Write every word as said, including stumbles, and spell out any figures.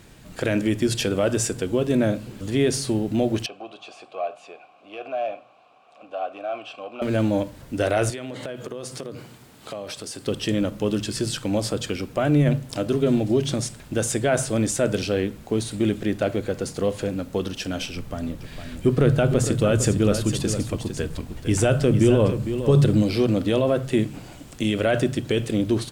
Krajem dvije tisuće dvadesete. godine dvije su moguće buduće situacije. Jedna je da dinamično obnavljamo, da razvijamo taj prostor, kao što se to čini na području Sisačko-moslavačke županije, a druga je mogućnost da se gase oni sadržaji koji su bili prije takve katastrofe na području naše županije. I upravo je takva situacija bila s Učiteljskim fakultetom. I zato je bilo potrebno žurno djelovati i vratiti Petrinji duh